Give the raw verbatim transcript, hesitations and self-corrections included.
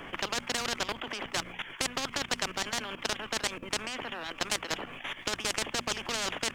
i que el va treure de l'autopista fent voltes de campana en un tros de terreny de més de setanta metres. Tot i aquesta pel·lícula dels fets